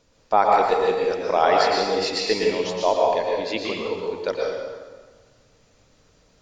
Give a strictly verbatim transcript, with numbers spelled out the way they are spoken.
Packet Enterprise, quindi sistemi non-stop che acquisì con i computer